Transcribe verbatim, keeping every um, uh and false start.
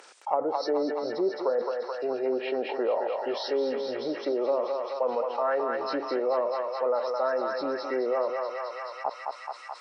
How to say different in Haitian Creole. You say différent. One more time, différent. One last time, différent.